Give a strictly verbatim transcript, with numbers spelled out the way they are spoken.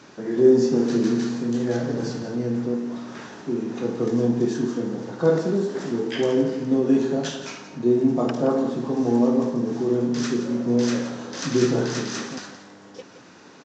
La violencia, que genera el hacinamiento eh, que actualmente sufren nuestras cárceles, lo cual no deja de impactarnos y conmovernos cuando ocurren este tipo de tragedias.